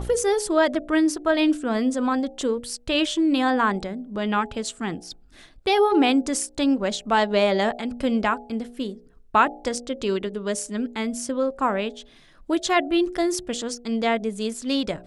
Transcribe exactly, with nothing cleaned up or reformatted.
Officers who had the principal influence among the troops stationed near London were not his friends. They were men distinguished by valor and conduct in the field, but destitute of the wisdom and civil courage which had been conspicuous in their deceased leader.